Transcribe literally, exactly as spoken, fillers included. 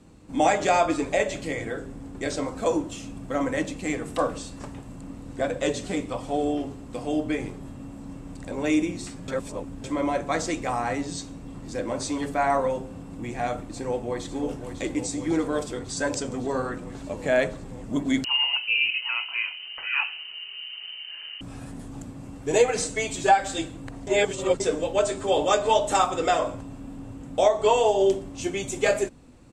My job as an educator, yes, I'm a coach, but I'm an educator first. Got to educate the whole, the whole being. And ladies, careful. In my mind, if I say guys, because at Monsignor Farrell, we have, it's an all-boys school. It's the universal sense of the word, okay? We, we The name of the speech is actually, what's it called? Well, I call it Top of the Mountain. Our goal should be to get to